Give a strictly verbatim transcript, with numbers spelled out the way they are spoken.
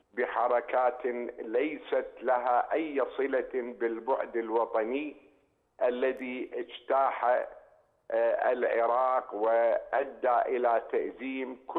بحركات ليست لها أي صلة بالبعد الوطني الذي اجتاح العراق وأدى إلى تأزيم كل